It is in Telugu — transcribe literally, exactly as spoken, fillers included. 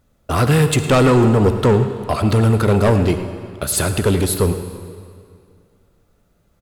ఆదాయ చిట్టాలో ఉన్న మొత్తం ఆందోళనకరంగా ఉంది, అశాంతి కలిగిస్తోంది.